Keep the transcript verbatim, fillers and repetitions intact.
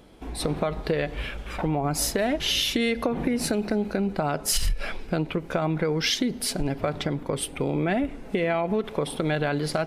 Sunt foarte frumoase și copiii sunt încântați pentru că am reușit să ne facem costume. Ei au avut costume realizate